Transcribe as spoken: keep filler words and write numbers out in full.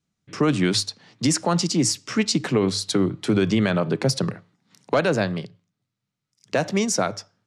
produced, this quantity is pretty close to, to the demand of the customer. What does that mean? That means that